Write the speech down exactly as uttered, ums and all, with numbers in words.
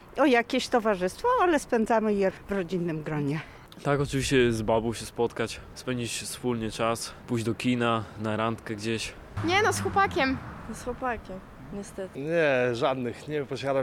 O jakieś towarzystwo, ale spędzamy je w rodzinnym gronie. Tak, oczywiście z babą się spotkać, spędzić wspólnie czas, pójść do kina, na randkę gdzieś. Nie no, z chłopakiem. Z chłopakiem, niestety. Nie, żadnych, nie posiadam